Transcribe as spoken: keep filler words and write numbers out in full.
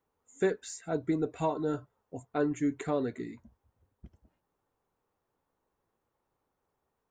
Phipps had been the partner of Andrew Carnegie.